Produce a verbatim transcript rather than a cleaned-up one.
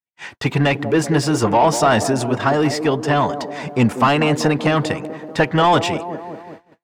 To connect businesses of all sizes with highly skilled talent in finance and accounting, technology,